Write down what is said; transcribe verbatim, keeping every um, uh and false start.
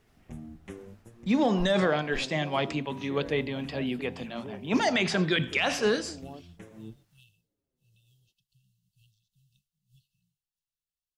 You will never understand why people do what they do until you get to know them. You might make some good guesses.